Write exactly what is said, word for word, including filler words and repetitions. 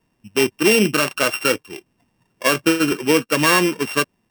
बेहतरीन ब्रॉडकास्टर थे और फिर वो तमाम उस वक्त